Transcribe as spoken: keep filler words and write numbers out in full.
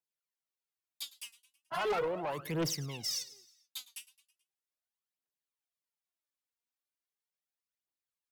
Ha lara ụlọ ekeresimesi.